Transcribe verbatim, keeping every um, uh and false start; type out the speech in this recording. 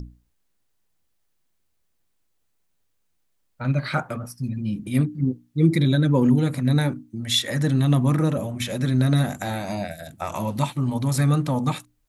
عندك حق، بس يعني يمكن يمكن اللي انا بقوله لك ان انا مش قادر ان انا ابرر، او مش قادر ان انا أ- أ- اوضح له الموضوع زي ما انت وضحت.